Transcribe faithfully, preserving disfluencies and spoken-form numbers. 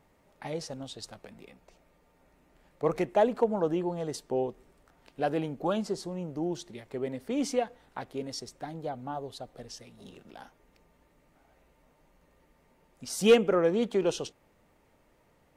A esa no se está pendiente. Porque tal y como lo digo en el spot, la delincuencia es una industria que beneficia a quienes están llamados a perseguirla. Y siempre lo he dicho y lo sostengo.